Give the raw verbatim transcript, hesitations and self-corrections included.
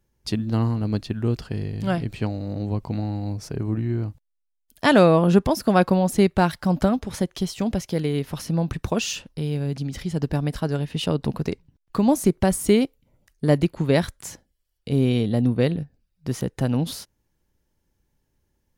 moitié de l'un, la moitié de l'autre, et, ouais. et puis on, on voit comment ça évolue. Alors, je pense qu'on va commencer par Quentin pour cette question, parce qu'elle est forcément plus proche, et euh, Dimitri, ça te permettra de réfléchir de ton côté. Comment s'est passée la découverte et la nouvelle de cette annonce ?